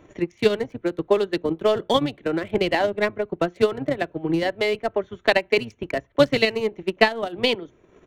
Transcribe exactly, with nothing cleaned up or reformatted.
restricciones y protocolos de control Omicron ha generado gran preocupación entre la comunidad médica por sus características, pues se le han identificado al menos